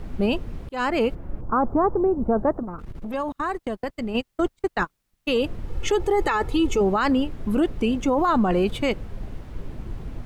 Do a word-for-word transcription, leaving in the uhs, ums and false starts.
ને ક્યારેક આધ્યાત્મિક જગતમાં વ્યવહાર જગતને તુચ્છતા કે ક્ષુદ્રતાથી જોવાની વૃત્તિ જોવા મળે છે.